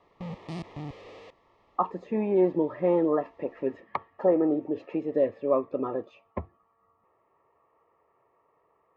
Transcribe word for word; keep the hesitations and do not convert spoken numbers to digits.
After two years, Mulhern left Pickford, claiming he'd mistreated her throughout the marriage.